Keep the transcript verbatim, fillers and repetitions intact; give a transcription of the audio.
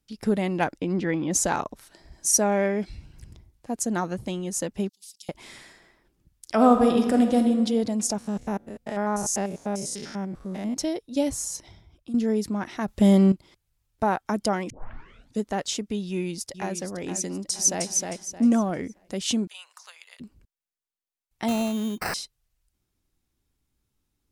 you could end up injuring yourself. So that's another thing, is that people forget, oh, but you're going to get injured and stuff like that. There are safe ways to try and prevent it. Yes, injuries might happen, but I don't but that should be used, used as a reason as, to say, say, say no, say, say. They shouldn't be included. And